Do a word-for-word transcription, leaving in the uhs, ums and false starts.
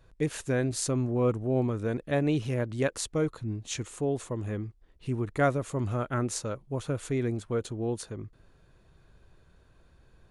If then some word warmer than any he had yet spoken should fall from him, he would gather from her answer what her feelings were towards him.